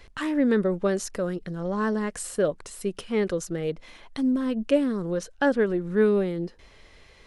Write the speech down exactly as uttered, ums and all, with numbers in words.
I remember once going in a lilac silk to see candles made, and my gown was utterly ruined.